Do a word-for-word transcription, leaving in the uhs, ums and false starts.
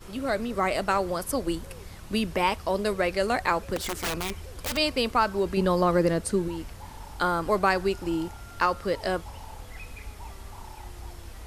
You heard me right, about once a week. We back on the regular output, you feel me? If anything, probably will be no longer than a two week um, or bi-weekly output of